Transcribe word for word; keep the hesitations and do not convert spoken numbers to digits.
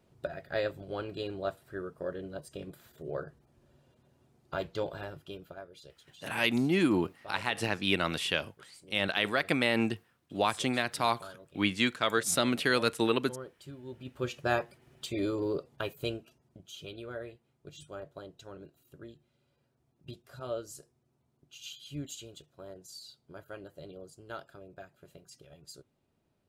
back. I have one game left pre-recorded, and that's game four. I don't have game five or six. Which that I knew I had to have Ian on the show, and I recommend watching that talk. We do cover some material that's a little bit... Two will be pushed back to, I think, January, which is when I planned Tournament three, because huge change of plans. My friend Nathaniel is not coming back for Thanksgiving, so